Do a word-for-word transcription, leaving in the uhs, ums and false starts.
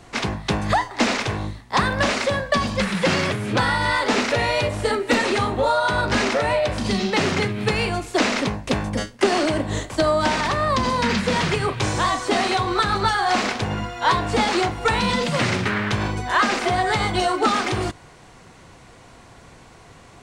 I'm rushing back to see your smiling face and feel your warm embrace. It makes me feel so good, good, good, good. So I'll tell you, I'll tell your mama, I'll tell your friends, I'll tell anyone.